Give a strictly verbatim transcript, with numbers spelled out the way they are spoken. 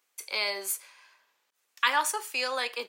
is I also feel like it